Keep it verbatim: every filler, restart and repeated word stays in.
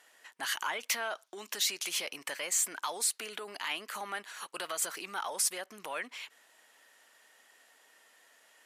Nach Alter, unterschiedlicher Interessen, Ausbildung, Einkommen oder was auch immer auswerten wollen.